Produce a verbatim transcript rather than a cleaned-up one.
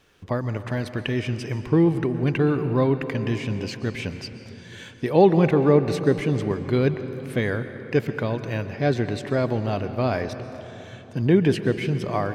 Department of Transportation's improved winter road condition descriptions. The old winter road descriptions were good, fair, difficult, and hazardous travel not advised. The new descriptions are